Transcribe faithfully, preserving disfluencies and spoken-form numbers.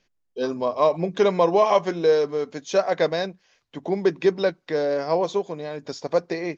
الم... اه ممكن المروحه في ال... في الشقه كمان تكون بتجيب لك آه، هواء سخن، يعني انت استفدت ايه؟